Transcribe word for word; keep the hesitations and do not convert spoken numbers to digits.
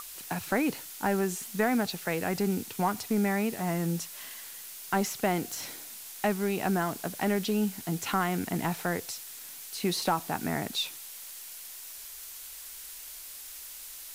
afraid. I was very much afraid. I didn't want to be married, and I spent every amount of energy and time and effort to stop that marriage.